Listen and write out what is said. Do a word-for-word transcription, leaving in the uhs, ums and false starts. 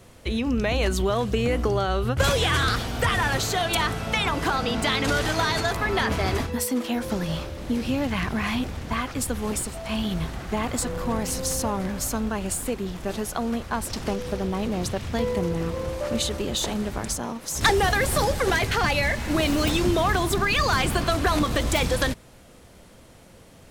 You may as well be a glove. Booyah! That ought to show ya! They don't call me Dynamo Delilah for nothing. Listen carefully. You hear that, right? That is the voice of pain. That is a chorus of sorrow sung by a city that has only us to thank for the nightmares that plague them now. We should be ashamed of ourselves. Another soul for my pyre! When will you mortals realize that the realm of the dead doesn't